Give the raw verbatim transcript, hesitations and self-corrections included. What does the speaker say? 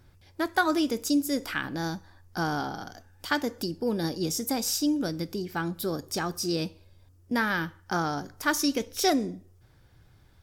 那倒立的金字塔呢，呃，它的底部呢也是在心轮的地方做交接。那呃，它是一个正